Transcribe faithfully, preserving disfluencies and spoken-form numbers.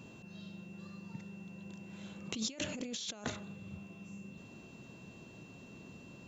пьер ришар